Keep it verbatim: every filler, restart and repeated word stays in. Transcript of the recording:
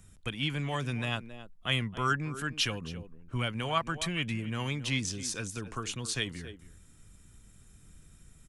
But even more than that, I am burdened for children who have no opportunity of knowing Jesus as their personal Savior.